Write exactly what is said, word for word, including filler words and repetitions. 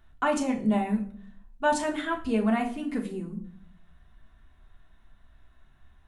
I don't know, but I'm happier when I think of you.